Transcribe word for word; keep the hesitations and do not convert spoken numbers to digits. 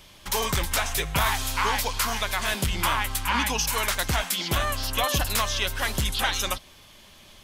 Goes in plastic bags. Bro got tools like a handyman. And he go square like a cabby man. Y'all chatting up, she a cranky pants and a